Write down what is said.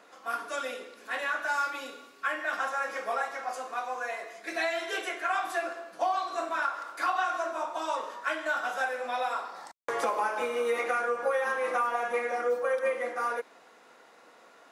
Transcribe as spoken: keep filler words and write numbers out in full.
मागतली आणि आता आम्ही अण्णा हजाराचे भलायचे पासून मागवले की त्या एनडीचे करप्शन फोन करपा काबार करपा पावल अण्णा हजारे मला चपाती एक रुपया आणि डाळ दीड रुपये वेचे ताले